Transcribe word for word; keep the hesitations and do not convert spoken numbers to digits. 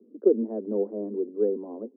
She couldn't have no hand with Gray Molly.